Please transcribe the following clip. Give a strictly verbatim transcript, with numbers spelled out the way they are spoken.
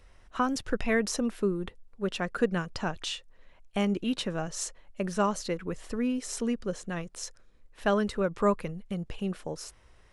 Hans prepared some food, which I could not touch, and each of us, exhausted with three sleepless nights, fell into a broken and painful sleep.